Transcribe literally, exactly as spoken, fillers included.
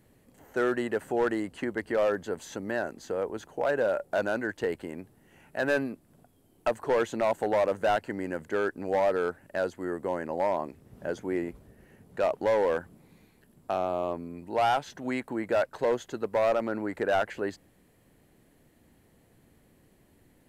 thirty to forty cubic yards of cement. So it was quite a, an undertaking. And then, of course, an awful lot of vacuuming of dirt and water as we were going along, as we got lower. Um, last week we got close to the bottom and we could actually